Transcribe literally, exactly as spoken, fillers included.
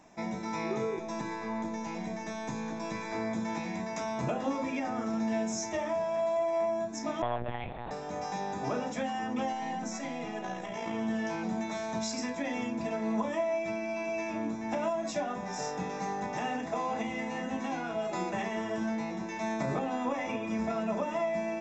Oh, he understands my with a dram glass in her hand. She's a drinking away her troubles and a cold in another man. Run away, run away.